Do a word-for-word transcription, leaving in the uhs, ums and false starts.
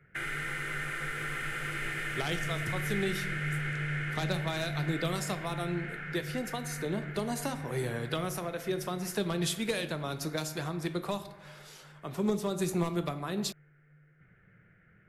Leicht war es trotzdem nicht. Freitag war ja, ach nee, Donnerstag war dann der vierundzwanzigste, ne? Donnerstag? Oh ja, Donnerstag war der vierundzwanzigste Meine Schwiegereltern waren zu Gast, wir haben sie bekocht. Am fünfundzwanzigsten waren wir bei meinen